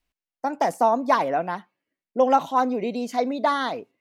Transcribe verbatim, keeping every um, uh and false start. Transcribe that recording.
ตั้งแต่ซ้อมใหญ่แล้วนะลงละครอยู่ดีๆใช้ไม่ได้